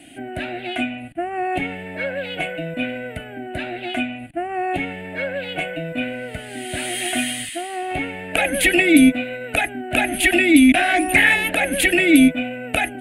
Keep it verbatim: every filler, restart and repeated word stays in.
What you need, what, what you need, I got what you need.